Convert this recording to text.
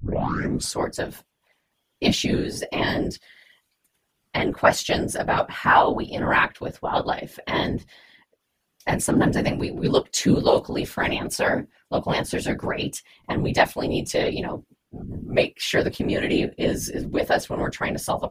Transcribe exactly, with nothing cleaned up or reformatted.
sorts of issues and and questions about how we interact with wildlife. And and sometimes I think we, we look too locally for an answer. Local answers are great, and we definitely need to, you know, make sure the community is, is with us when we're trying to solve a